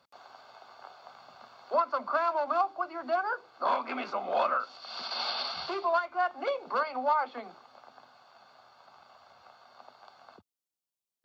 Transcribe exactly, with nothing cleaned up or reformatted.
Want some caramel milk with your dinner? No, give me some water. People like that need brainwashing.